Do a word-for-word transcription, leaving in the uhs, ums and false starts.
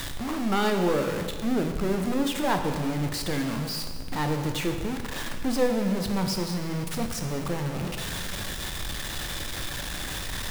On my word, you improve most rapidly in externals, added the trooper, preserving his muscles in inflexible gravity.